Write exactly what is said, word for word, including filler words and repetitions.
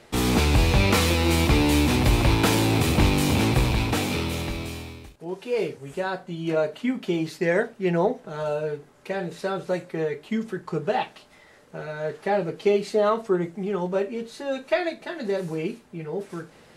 Okay, we got the uh, Q case there, you know, uh, kind of sounds like uh, Q for Quebec. Uh, kind of a K sound for the, you know, but it's uh, kind of kind of that way, you know, for